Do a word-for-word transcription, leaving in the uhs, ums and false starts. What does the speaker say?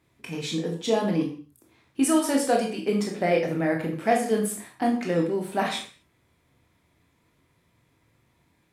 of Germany. He's also studied the interplay of American presidents and global flash